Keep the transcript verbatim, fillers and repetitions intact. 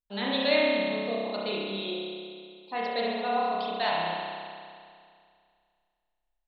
ก่อนหน้านี้ก็ยังเห็นทำตัวปกติดีใครจะไปรู้ล่ะว่าเขาคิดแบบนี้